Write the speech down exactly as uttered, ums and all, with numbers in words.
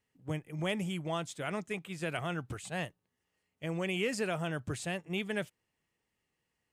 when when he wants to. I don't think he's at one hundred percent. And when he is at one hundred percent, and even if